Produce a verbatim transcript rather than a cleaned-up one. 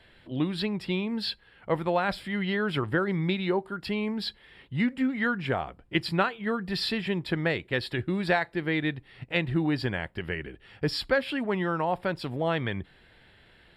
losing teams over the last few years or very mediocre teams, you do your job. It's not your decision to make as to who's activated and who isn't activated, especially when you're an offensive lineman.